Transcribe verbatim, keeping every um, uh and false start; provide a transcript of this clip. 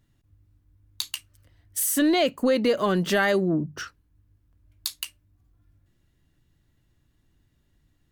Snake wey dey on dry wood.